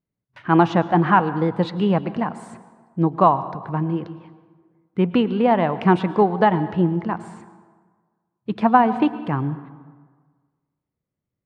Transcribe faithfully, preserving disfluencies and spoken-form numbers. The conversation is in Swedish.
Han har köpt en halvliters G B-glass, nougat och vanilj. Det är billigare och kanske godare än pinnglass. I kavajfickan